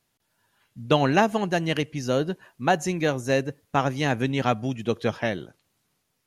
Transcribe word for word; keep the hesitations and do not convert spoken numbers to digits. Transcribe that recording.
Dans l'avant-dernier épisode, Mazinger Z parvient à venir à bout du Docteur Hell.